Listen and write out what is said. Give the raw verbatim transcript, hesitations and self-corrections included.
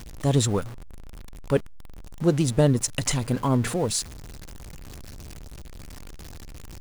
That is well. But would these bandits attack an armed force?